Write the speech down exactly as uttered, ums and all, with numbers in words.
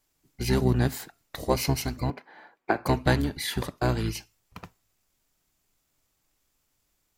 zéro neuf, trois cent cinquante à Campagne-sur-Arize